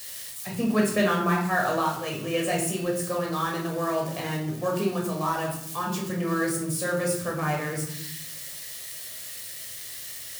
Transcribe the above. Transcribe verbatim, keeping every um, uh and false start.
I think what's been on my heart a lot lately is I see what's going on in the world and working with a lot of entrepreneurs and service providers.